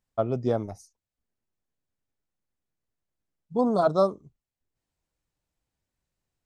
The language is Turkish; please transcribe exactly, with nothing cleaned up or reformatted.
Karlı diyemez. Bunlardan